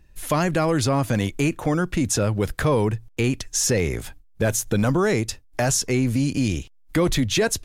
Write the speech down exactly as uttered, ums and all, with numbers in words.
five dollars off any eight-corner pizza with code eight save. That's the number eight, S A V E. Go to jets